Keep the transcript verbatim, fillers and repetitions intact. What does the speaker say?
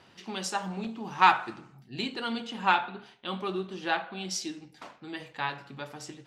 Começar muito rápido, literalmente rápido, é um produto já conhecido no mercado que vai facilitar